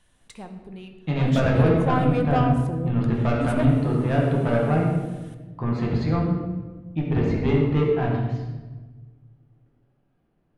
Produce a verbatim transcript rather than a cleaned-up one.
company. En el Paraguay también están en los departamentos de Alto Paraguay, Concepción y Presidente Hayes.